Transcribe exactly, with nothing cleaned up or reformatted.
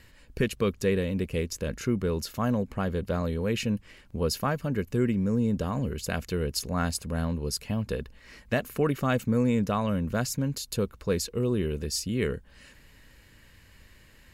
PitchBook data indicates that Truebill's final private valuation was five hundred thirty million dollars after its last round was counted. That forty-five million dollars investment took place earlier this year.